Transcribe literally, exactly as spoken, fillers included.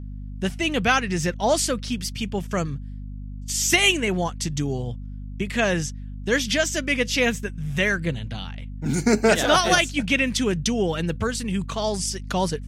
The thing about it is it also keeps people from saying they want to duel because there's just a big a chance that they're gonna die. It's yeah, not it's, like you get into a duel and the person who calls calls it